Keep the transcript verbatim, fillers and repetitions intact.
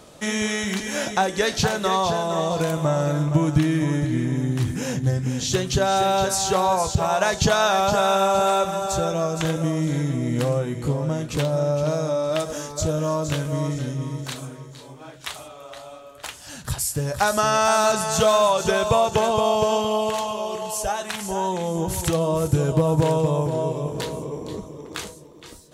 اگه کنار من بودی نمیشه که از جا پرکم. چرا نمیای کمکم؟ چرا نمیای خسته ام از جاده بابا، سریم افتاده بابا.